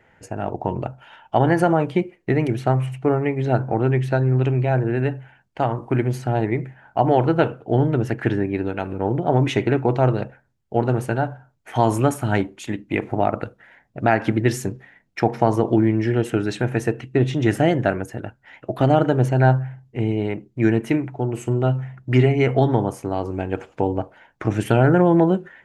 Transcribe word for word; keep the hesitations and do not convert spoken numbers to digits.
mesela o konuda. Ama ne zaman ki dediğin gibi Samsunspor örneği güzel. Orada da Yüksel Yıldırım geldi dedi. Tamam, kulübün sahibiyim. Ama orada da onun da mesela krize girdiği dönemler oldu. Ama bir şekilde kotardı. Orada mesela fazla sahipçilik bir yapı vardı. Belki bilirsin. Çok fazla oyuncuyla sözleşme feshettikleri için ceza yediler mesela. O kadar da mesela e, yönetim konusunda birey olmaması lazım bence futbolda. Profesyoneller olmalı.